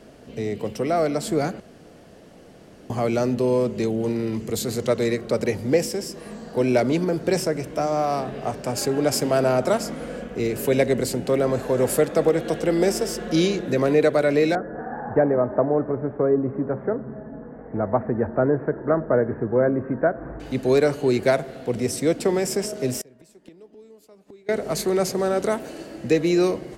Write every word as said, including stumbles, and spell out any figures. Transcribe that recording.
eh, controlado en la ciudad. Estamos hablando de un proceso de trato directo a tres meses con la misma empresa que estaba hasta hace una semana atrás. Eh, fue la que presentó la mejor oferta por estos tres meses y de manera paralela ya levantamos el proceso de licitación. Las bases ya están en SECPLAN para que se pueda licitar y poder adjudicar por dieciocho meses el servicio que no pudimos adjudicar hace una semana atrás debido